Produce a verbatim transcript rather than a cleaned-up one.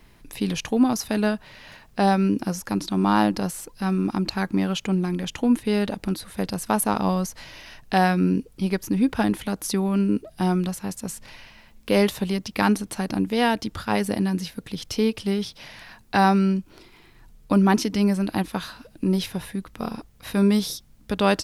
viele Stromausfälle. Ähm, also es ist ganz normal, dass ähm, am Tag mehrere Stunden lang der Strom fehlt. Ab und zu fällt das Wasser aus. Ähm, hier gibt es eine Hyperinflation. Ähm, das heißt, das Geld verliert die ganze Zeit an Wert. Die Preise ändern sich wirklich täglich. Ähm, und manche Dinge sind einfach nicht verfügbar. Für mich bedeutet